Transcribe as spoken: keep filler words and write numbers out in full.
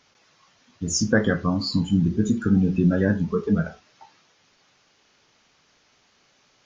Les Sipacapans sont une des petites communautés mayas du Guatemala.